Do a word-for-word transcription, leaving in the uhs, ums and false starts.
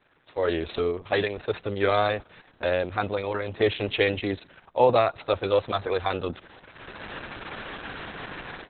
for you. So hiding the system U I, um, handling orientation changes, all that stuff is automatically handled